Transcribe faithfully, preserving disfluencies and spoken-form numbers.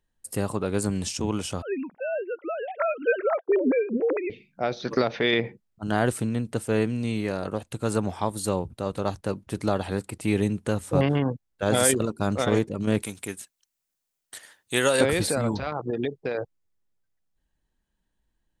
هاخد اجازه من الشغل شهر. عايز تطلع في ايه؟ انا عارف ان انت فاهمني، رحت كذا محافظه وبتاع، رحت بتطلع رحلات كتير انت، ف امم عايز ايوه اسالك عن شويه ايوه. اماكن كده. ايه رايك في كويس يا سيوه؟ صاحبي اللي انت